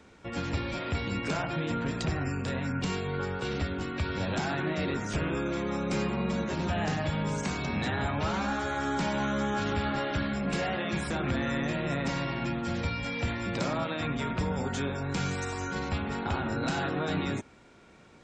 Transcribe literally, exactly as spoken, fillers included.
You got me pretending that I made it through at last. Now I'm getting some air. Darling, you're gorgeous. I'm alive when you